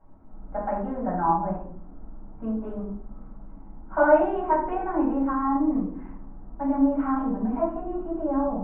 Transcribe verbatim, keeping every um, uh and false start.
จะไปยื่นกับน้องเลยจริงๆเฮ้ยแฮปปี้หน่อยดิทันมันยังมีทางอีกมันไม่ใช่ที่นี่ที่เดียว